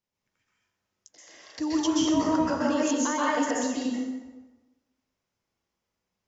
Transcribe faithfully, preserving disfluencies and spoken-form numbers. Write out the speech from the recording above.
Ты очень громко говоришь, Алекса спит.